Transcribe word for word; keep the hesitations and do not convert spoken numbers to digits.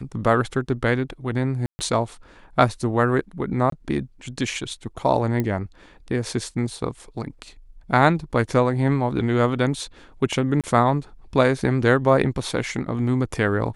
The barrister debated within himself as to whether it would not be judicious to call in again the assistance of Link, and, by telling him of the new evidence which had been found, place him thereby in possession of new material